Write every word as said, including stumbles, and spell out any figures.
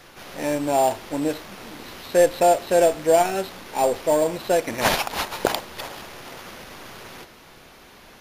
and uh, when this set, set up dries, I will start on the second half.